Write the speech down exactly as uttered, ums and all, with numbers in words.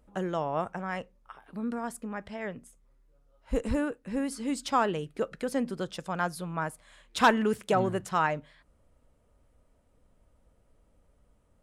a lot. And I, I remember asking my parents, who, who who's who's Charlie? Because I'm doing the phone as Charlie all the time.